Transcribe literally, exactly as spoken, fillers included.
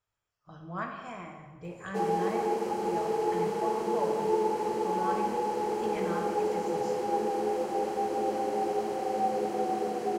On one hand, they undeniably fulfill an important role in promoting Indian architecture.